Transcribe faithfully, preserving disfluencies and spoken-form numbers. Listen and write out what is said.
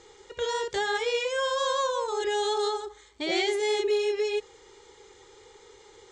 Plata y oro es de mi vida.